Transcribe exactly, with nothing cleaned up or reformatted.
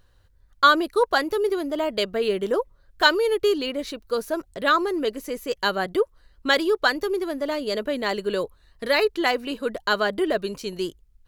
ఆమెకు పంతొమ్మిది వందల డబ్బై ఏడులో కమ్యూనిటీ లీడర్షిప్ కోసం రామన్ మెగసెసే అవార్డు మరియు పంతొమ్మిది వందల ఎనభై నాలుగులో రైట్ లైవ్లీహుడ్ అవార్డు లభించింది.